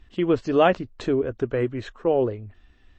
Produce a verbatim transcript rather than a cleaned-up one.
He was delighted too at the baby's crawling.